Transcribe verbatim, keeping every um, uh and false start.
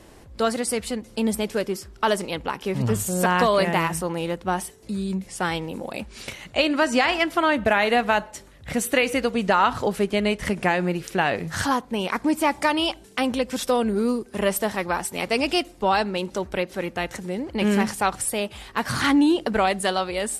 Daar's reception en is net foto's, alles in een plek. Jy hoef dit sukkel en hassle nie. Dit was insane mooi. En was jy een van daai bruide wat gestres het op die dag, of het jy net gegou met die flow? Glad nie. Ek moet sê, ek kan nie eintlik verstaan hoe rustig ek was nie. Ek dink ek het baie mental prep vir die tyd gedoen, en ek het mm. vir myself gesê, ek gaan nie 'n bridezilla wees